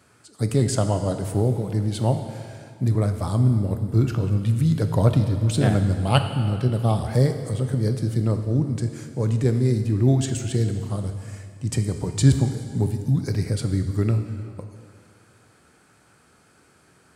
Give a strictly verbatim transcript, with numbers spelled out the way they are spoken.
regeringssamarbejde foregår. Det er som om Nicolai Wammen, Morten Bødskov, de hviler godt i det. Nu sidder ja. man med magten, og den er rar at have, og så kan vi altid finde noget at bruge den til, hvor de der mere ideologiske socialdemokrater, de tænker på et tidspunkt, må vi ud af det her, så vi begynder